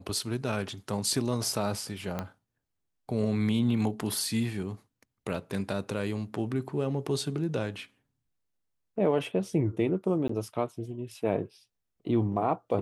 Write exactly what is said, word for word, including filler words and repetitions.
Possibilidade. Então, se lançasse já com o mínimo possível para tentar atrair um público, é uma possibilidade. É, eu acho que assim, tendo pelo menos as classes iniciais e o mapa,